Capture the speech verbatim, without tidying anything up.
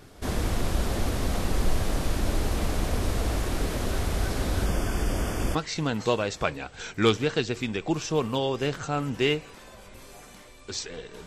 Máxima en toda España. Los viajes de fin de curso no dejan de